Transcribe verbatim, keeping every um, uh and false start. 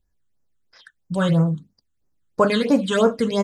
Bueno, ponerle que yo tenía